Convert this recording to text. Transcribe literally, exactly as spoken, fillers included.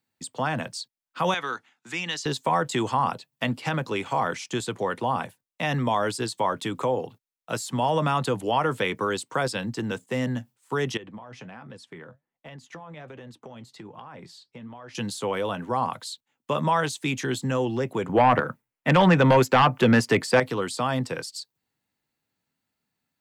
these planets. However, Venus is far too hot and chemically harsh to support life, and Mars is far too cold. A small amount of water vapor is present in the thin, frigid Martian atmosphere, and strong evidence points to ice in Martian soil and rocks. But Mars features no liquid water, and only the most optimistic secular scientists